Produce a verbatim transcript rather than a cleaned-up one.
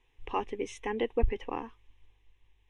part of his standard repertoire.